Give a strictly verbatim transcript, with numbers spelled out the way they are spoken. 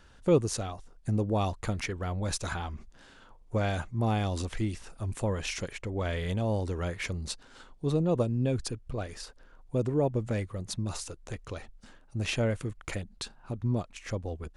Further south, in the wild country round Westerham, where miles of heath and forest stretched away in all directions, was another noted place where the robber vagrants mustered thickly, and the Sheriff of Kent had much trouble with